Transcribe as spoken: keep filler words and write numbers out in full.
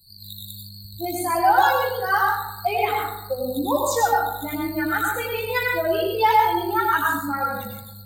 Tesalónica era, con mucho, la niña más pequeña que Olimpia tenía a su padre.